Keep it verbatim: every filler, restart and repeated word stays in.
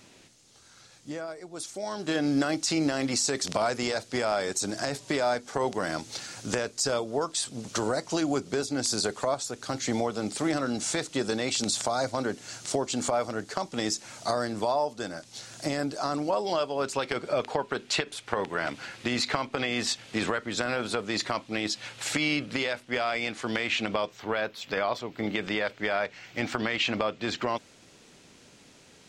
Yeah, it was formed in nineteen ninety-six by the F B I. It's an F B I program that uh, works directly with businesses across the country. More than three hundred fifty of the nation's five hundred Fortune five hundred companies are involved in it. And on one level, it's like a, a corporate tips program. These companies, these representatives of these companies, feed the F B I information about threats. They also can give the F B I information about disgruntled